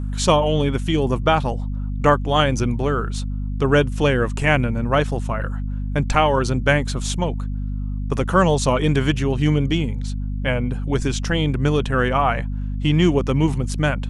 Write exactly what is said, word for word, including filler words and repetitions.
saw only the field of battle, dark lines and blurs, the red flare of cannon and rifle fire, and towers and banks of smoke. But the colonel saw individual human beings, and, with his trained military eye, he knew what the movements meant.